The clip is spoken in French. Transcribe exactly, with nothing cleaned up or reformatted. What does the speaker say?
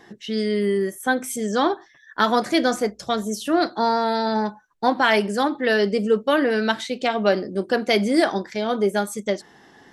depuis cinq six ans à rentrer dans cette transition en, en par exemple, développant le marché carbone. Donc, comme tu as dit, en créant des incitations